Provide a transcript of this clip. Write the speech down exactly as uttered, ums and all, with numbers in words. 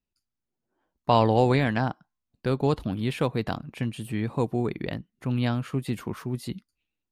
保罗·维尔纳，德国统一社会党政治局候补委员、中央书记处书记。